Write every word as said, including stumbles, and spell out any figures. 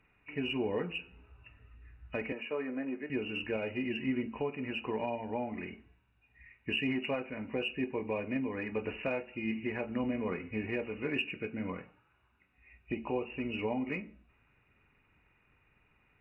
his words. I can show you many videos. This guy, he is even quoting his Quran wrongly. You see, he tried to impress people by memory, but the fact he, he have no memory. He, he have a very stupid memory. He quotes things wrongly.